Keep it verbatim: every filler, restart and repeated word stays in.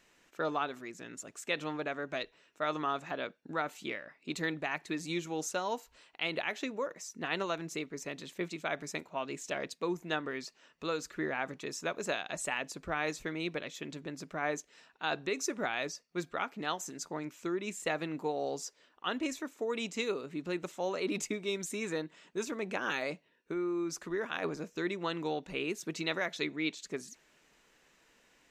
for a lot of reasons, like schedule and whatever, but Varlamov had a rough year. He turned back to his usual self, and actually worse. nine eleven save percentage, fifty-five percent quality starts, both numbers below his career averages. So that was a, a sad surprise for me, but I shouldn't have been surprised. A big surprise was Brock Nelson scoring thirty-seven goals, on pace for forty-two if he played the full eighty-two game season. This is from a guy whose career high was a thirty-one goal pace, which he never actually reached because